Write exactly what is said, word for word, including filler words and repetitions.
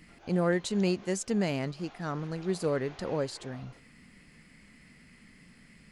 In order to meet this demand, he commonly resorted to oystering.